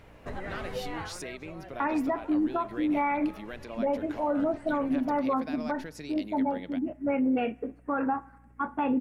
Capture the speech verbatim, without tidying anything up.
Not a huge savings, but I just thought a really great hack if you rent an electric car. You don't have to pay for that electricity and you can bring it back. It's called a